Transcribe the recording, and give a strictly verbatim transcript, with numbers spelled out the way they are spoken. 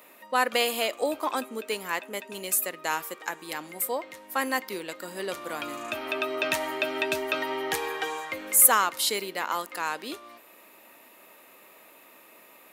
waarbij hij ook een ontmoeting had met minister David Abiamofo van Natuurlijke Hulpbronnen. Saab Sherida Al-Kabi,